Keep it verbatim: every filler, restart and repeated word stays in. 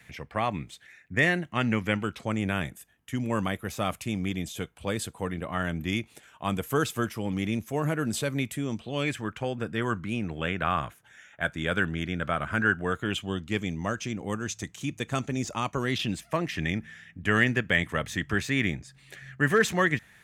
problems. Then on November twenty-ninth, two more Microsoft team meetings took place, according to R M D. On the first virtual meeting, four hundred seventy-two employees were told that they were being laid off. At the other meeting, about one hundred workers were giving marching orders to keep the company's operations functioning during the bankruptcy proceedings. Reverse mortgage